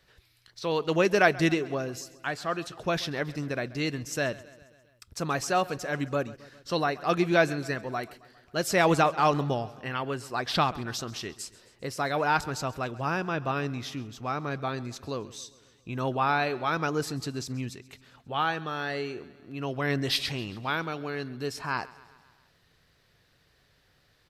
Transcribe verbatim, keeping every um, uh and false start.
So the way that I did it was I started to question everything that I did and said to myself and to everybody. So, like, I'll give you guys an example. Like, let's say I was out, out in the mall and I was, like, shopping or some shits. It's like I would ask myself, like, why am I buying these shoes? Why am I buying these clothes? You know, why why am I listening to this music? Why am I, you know, wearing this chain? Why am I wearing this hat?